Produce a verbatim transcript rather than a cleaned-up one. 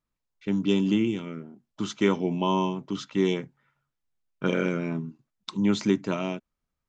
J'aime bien lire euh, tout ce qui est roman, tout ce qui est euh, newsletter,